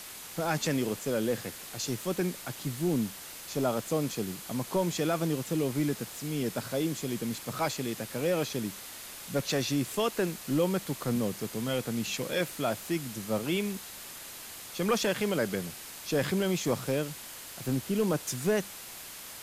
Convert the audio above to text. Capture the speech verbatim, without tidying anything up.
ועד שאני רוצה ללכת. השאיפות הן הכיוון של הרצון שלי, המקום שאליו אני רוצה להוביל את עצמי, את החיים שלי, את המשפחה שלי, את הקריירה שלי. וכשהשאיפות הן לא מתוקנות, זאת אומרת, אני שואף להשיג דברים שהם לא שייכים אליי באמת, שייכים למישהו אחר, אז אני כאילו מתווה